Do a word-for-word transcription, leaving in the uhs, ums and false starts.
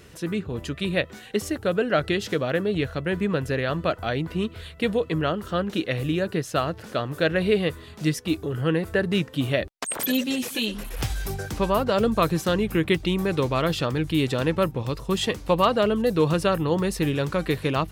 से भी हो चुकी है। इससे कबल राकेश के बारे में ये खबरें भी मंजरेआम पर आई थीं कि वो इमरान खान की अहलिया के साथ काम कर रहे हैं, जिसकी उन्होंने तरदीद की है। बी बी सी फवाद आलम पाकिस्तानी क्रिकेट टीम में दोबारा शामिल किए जाने पर बहुत खुश हैं। फवाद आलम ने दो हज़ार नौ में श्रीलंका के खिलाफ